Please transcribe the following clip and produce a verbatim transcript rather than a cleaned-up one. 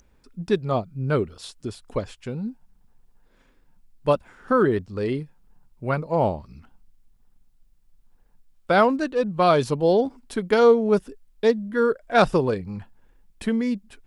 did not notice this question, but hurriedly went on. Found it advisable to go with Edgar Atheling to meet